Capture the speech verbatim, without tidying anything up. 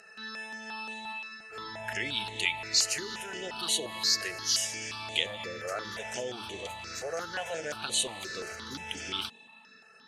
Greetings, children of the solstice. Get around the cauldron for another episode of Good Week.